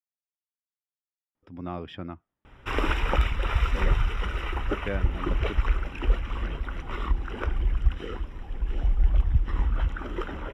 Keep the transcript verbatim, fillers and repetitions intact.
התמונה הראשונה. כן, אני מתחיל.